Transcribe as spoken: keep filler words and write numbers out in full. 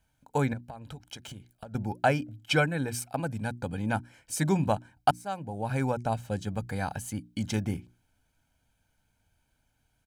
ꯑꯣꯏꯅ ꯄꯥꯡꯊꯣꯛꯆꯈꯤ ꯑꯗꯨꯕꯨ ꯑꯩ ꯖꯔꯅꯦꯂꯤꯁꯠ ꯑꯃꯗꯤ ꯅꯠꯇꯕꯅꯤꯅ ꯁꯤꯒꯨꯝꯕ ꯑꯁꯥꯡꯕ ꯋꯥꯍꯩ ꯋꯥꯇꯥ ꯐꯖꯕ ꯀꯌꯥ ꯑꯁꯤ ꯏꯖꯗꯦ꯫